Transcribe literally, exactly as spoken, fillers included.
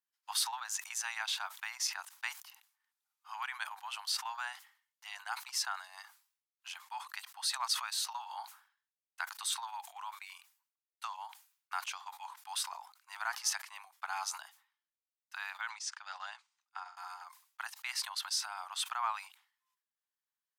O slove z Izaiáša päťdesiatpäť hovoríme o Božom slove, kde je napísané, že Boh, keď posiela svoje slovo, tak to slovo urobí to, na čo ho Boh poslal. Nevráti sa k nemu prázdne. To je veľmi skvelé a pred piesňou sme sa rozprávali